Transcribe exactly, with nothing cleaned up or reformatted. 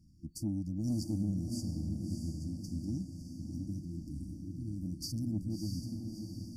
to the Wednesday morning show on T V. We got an exciting program.